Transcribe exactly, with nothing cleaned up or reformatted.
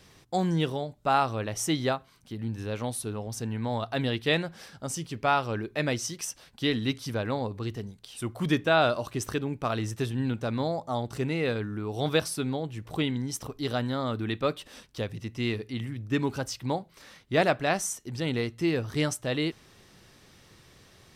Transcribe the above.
en Iran par la C I A, qui est l'une des agences de renseignement américaines, ainsi que par le M I six, qui est l'équivalent britannique. Ce coup d'État, orchestré donc par les États-Unis notamment, a entraîné le renversement du premier ministre iranien de l'époque, qui avait été élu démocratiquement, et à la place, eh bien, il a été réinstallé